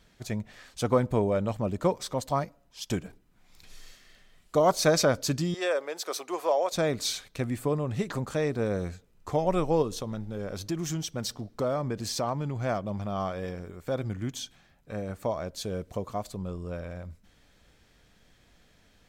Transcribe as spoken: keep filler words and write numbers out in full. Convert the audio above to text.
så gå ind på nokmal punktum d k skråstreg støtte. Godt, Sasha. Til de mennesker, som du har fået overtalt, kan vi få nogle helt konkrete korte råd, som man, altså det du synes, man skulle gøre med det samme nu her, når man har øh, færdig med lyt, øh, for at øh, prøve kræfter med... Øh